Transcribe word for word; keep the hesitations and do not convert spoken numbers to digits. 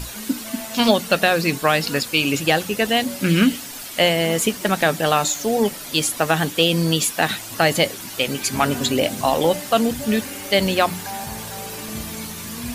Mutta täysin priceless fiilis jälkikäteen. Mm-hmm. Sitten mä käyn pelaamaan sulkkista, vähän tennistä. Tai se tenniksi mä oon niin aloittanut nytten. Ja